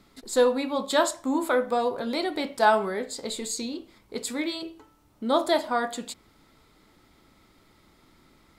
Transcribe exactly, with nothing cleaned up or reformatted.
So we will just move our bow a little bit downwards, as you see. It's really not that hard to